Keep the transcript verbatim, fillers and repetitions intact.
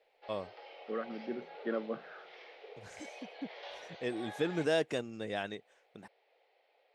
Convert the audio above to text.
اه. وراح مديله سكينه في بطنه. ال- الفيلم ده كان يعني من